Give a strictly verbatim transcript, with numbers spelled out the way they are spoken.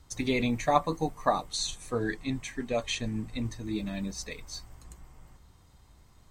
Investigating tropical crops for introduction into the United States.